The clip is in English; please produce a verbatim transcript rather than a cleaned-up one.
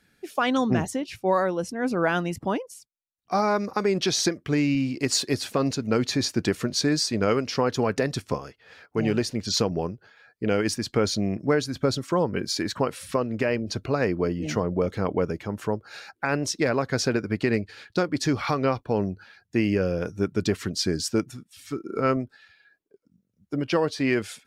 Final mm. message for our listeners around these points? Um, I mean, just simply, it's it's fun to notice the differences, you know, and try to identify when yeah. you're listening to someone. You know, is this person, where is this person from? It's it's quite a fun game to play where you yeah. try and work out where they come from. And yeah, like I said at the beginning, don't be too hung up on the uh, the, the differences. That um, the majority of